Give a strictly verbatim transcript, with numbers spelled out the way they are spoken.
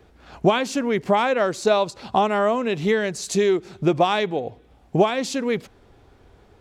Why should we pride ourselves on our own adherence to the Bible? Why should we